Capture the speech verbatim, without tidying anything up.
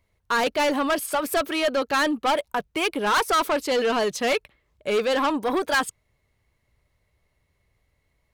आइ काल्हि हमर सबसँ प्रिय दोकान पर एतेक रास ऑफर चलि रहल छैक। एहि बेर हम बहुत रास